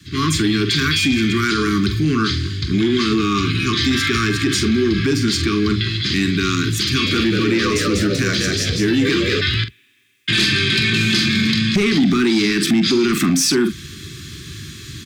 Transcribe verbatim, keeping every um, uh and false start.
Sponsor, you know, tax season's right around the corner, and we want to uh, help these guys get some more business going and uh, help everybody else with their taxes. Here you go. Hey everybody, it's me Buddha from Surf